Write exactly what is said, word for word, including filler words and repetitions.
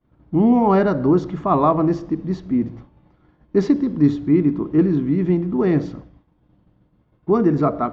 Um ou era dois que falavam nesse tipo de espírito. Esse tipo de espírito, eles vivem de doença. Quando eles atacam